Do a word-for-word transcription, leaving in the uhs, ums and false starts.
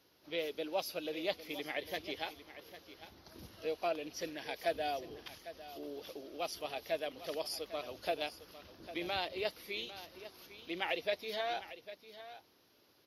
بالوصف الذي يكفي لمعرفتها، يقال إن سنها كذا ووصفها كذا متوسطة أو كذا، بما يكفي لمعرفتها